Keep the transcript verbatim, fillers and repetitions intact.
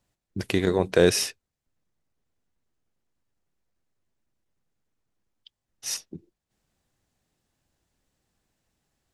Do que que acontece?